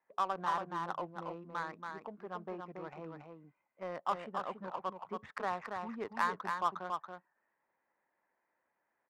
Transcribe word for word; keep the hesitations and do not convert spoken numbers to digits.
alle nare ook mee, maar, maar je komt er dan beter doorheen. doorheen. Uh, als je dan uh, als ook je nog wat, wat tips krijgt hoe je het aan kunt pakken, pakken